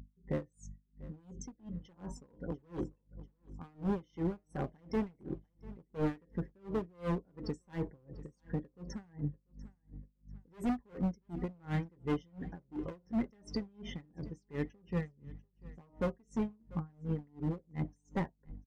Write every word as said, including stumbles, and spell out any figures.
this need to be jostled away on the issue of self-identity if they are to fulfill the role of a disciple at this critical time. It is important to keep in mind a vision of the ultimate destination of the spiritual journey while focusing on the immediate next step.